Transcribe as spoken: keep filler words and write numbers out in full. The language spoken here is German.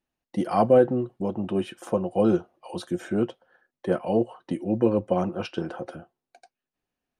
Die Arbeiten wurden durch von Roll ausgeführt, der auch die obere Bahn erstellt hatte.